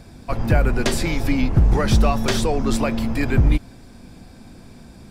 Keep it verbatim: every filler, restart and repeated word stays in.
Walked out of the T V, brushed off his shoulders like he did a knee.